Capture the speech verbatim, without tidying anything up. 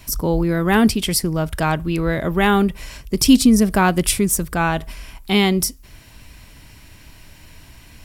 school. We were around teachers who loved God. We were around the teachings of God, the truths of God. And